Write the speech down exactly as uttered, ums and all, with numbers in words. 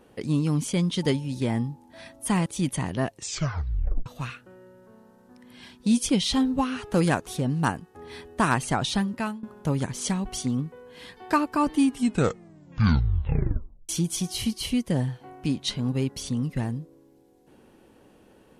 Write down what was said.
引用先知的预言，再记载了下话：一切山洼都要填满，大小山冈都要削平，高高低低的崎崎岖岖的必成为平原。